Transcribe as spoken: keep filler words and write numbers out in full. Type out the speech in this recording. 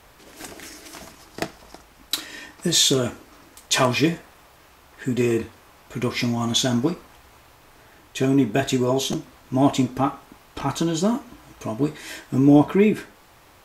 This uh, tells you who did production line assembly. Tony, Betty Wilson, Martin Pat Patton is that? Probably. And Mark Reeve.